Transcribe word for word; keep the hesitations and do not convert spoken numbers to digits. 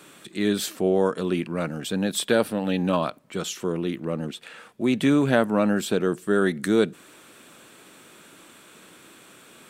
is for elite runners, and it's definitely not just for elite runners. We do have runners that are very good